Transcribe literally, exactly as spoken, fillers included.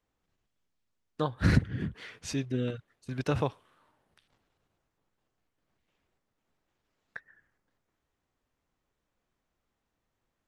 Non, c'est une, c'est une métaphore.